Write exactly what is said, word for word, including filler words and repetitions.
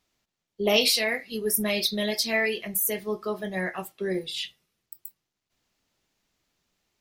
Later he was made military and civil governor of Bruges.